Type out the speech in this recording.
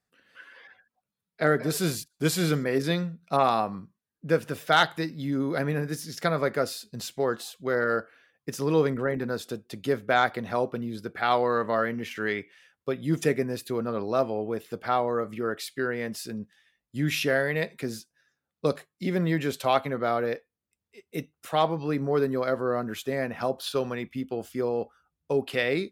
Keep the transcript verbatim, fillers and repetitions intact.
Eric, this is this is amazing. Um, the the fact that you, I mean, this is kind of like us in sports, where it's a little ingrained in us to to give back and help and use the power of our industry. But you've taken this to another level with the power of your experience and you sharing it. Because look, even you just talking about it, it probably more than you'll ever understand helps so many people feel okay